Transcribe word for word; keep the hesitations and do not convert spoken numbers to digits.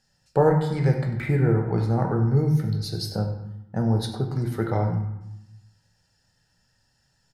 Sparky the computer was not removed from the system and was quickly forgotten.